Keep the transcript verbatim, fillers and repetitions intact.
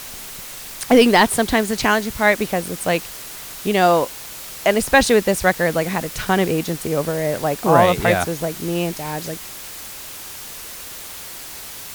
I think that's sometimes the challenging part, because it's like, you know, and especially with this record, like I had a ton of agency over it. Like all right, the parts yeah. was like me and Dad, like